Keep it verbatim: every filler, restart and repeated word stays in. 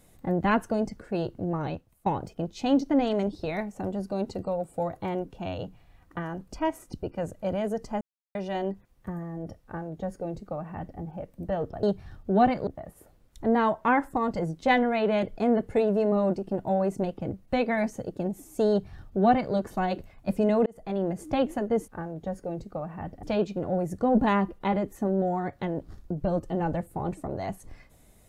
and that's going to create my font. You can change the name in here. So I'm just going to go for N K um, test because it is a test version, and I'm just going to go ahead and hit build. Let's see what it is. And now our font is generated in the preview mode. You can always make it bigger so you can see what it looks like. If you notice any mistakes at this, I'm just going to go ahead and stage. You can always go back, edit some more, and build another font from this.